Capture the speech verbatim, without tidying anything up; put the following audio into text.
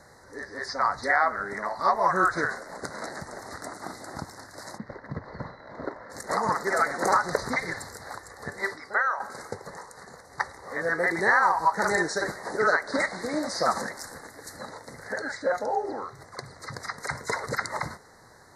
it, it's not jabbing her, you know. I want her to, I want to get like a fucking chicken, an empty barrel. And then maybe now I'll come in and say, you know, that kick means something. Better step over.